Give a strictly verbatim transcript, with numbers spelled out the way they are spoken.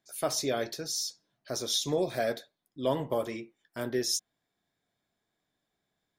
fasciitis has a small head, long body, and is